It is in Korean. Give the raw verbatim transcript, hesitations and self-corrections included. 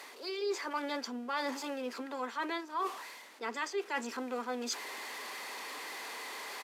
일, 이, 삼 학년 전반의 선생님이 감독을 하면서 야자수까지 감독을 하는 게